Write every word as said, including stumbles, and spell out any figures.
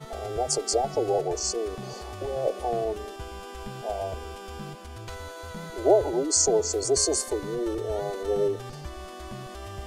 And that's exactly what we're seeing. Where, um, um, what resources, this is for you, um, really,